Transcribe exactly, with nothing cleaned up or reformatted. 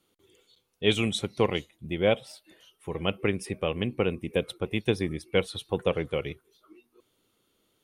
És un sector ric, divers, format principalment per entitats petites i disperses pel territori.